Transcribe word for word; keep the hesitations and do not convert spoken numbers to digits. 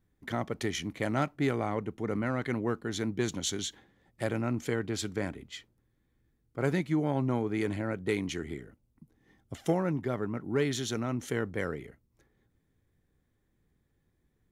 Competition cannot be allowed to put American workers and businesses at an unfair disadvantage. But I think you all know the inherent danger here. A foreign government raises an unfair barrier.